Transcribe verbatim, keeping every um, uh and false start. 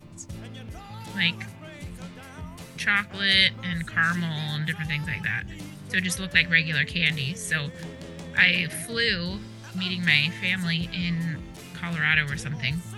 like chocolate and caramel and different things like that. So it just looked like regular candy. So I flew, meeting my family in Colorado or something,